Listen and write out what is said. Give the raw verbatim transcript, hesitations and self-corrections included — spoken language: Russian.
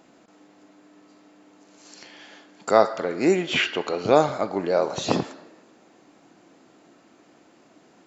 Как проверить, что коза огулялась?